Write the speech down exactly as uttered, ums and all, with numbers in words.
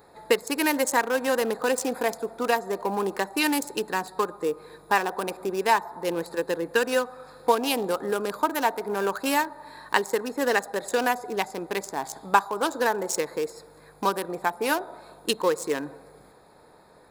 Persiguen el desarrollo de mejores infraestructuras de comunicaciones y transporte para la conectividad de nuestro territorio, poniendo lo mejor de la tecnología al servicio de las personas y las empresas, bajo dos grandes ejes: modernización y cohesión.